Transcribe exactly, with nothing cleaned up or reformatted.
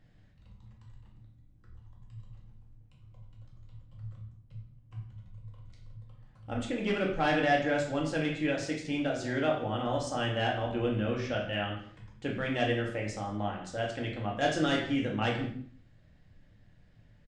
I'm just going to give it a private address, one seventy-two dot sixteen dot zero dot one. I'll assign that, and I'll do a no shutdown to bring that interface online. So that's going to come up. That's an I P that my